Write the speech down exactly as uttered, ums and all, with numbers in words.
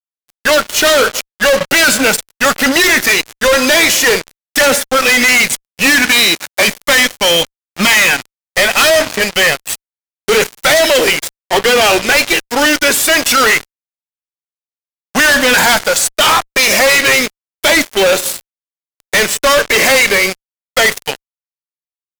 Your church, your business, your community, your nation desperately needs you to be a faithful man. And I am convinced that if families are going to make it through this century, we're going to have to stop behaving faithless and start behaving faithful.